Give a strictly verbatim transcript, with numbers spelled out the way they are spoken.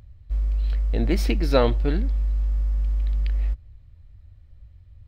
In this example,